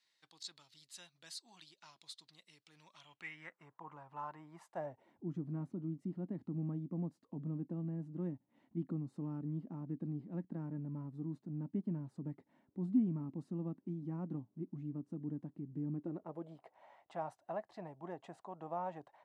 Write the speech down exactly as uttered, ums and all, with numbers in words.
Je potřeba více bez uhlí a postupně i plynu a ropy je i podle vlády jisté. Už v následujících letech tomu mají pomoct obnovitelné zdroje. Výkon solárních a větrných elektráren má vzrůst na pětinásobek. Později má posilovat i jádro. Využívat se bude taky biometan a vodík. Část elektřiny bude Česko dovážet.